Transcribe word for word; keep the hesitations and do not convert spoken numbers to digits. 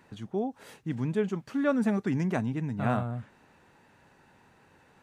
가지고 이 문제를 좀 풀려는 생각도 있는 게 아니겠느냐. 아.